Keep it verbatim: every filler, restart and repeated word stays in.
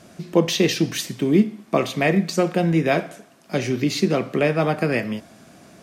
pot ser substituït pels mèrits del candidat a judici del ple de l'Acadèmia.